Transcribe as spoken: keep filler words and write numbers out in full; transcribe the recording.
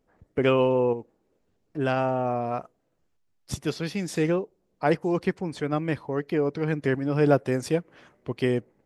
Pero la, si te soy sincero, hay juegos que funcionan mejor que otros en términos de latencia, porque